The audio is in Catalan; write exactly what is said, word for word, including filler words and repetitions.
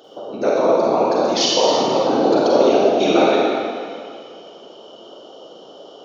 d'acord amb el que disposen la convocatòria i la regla.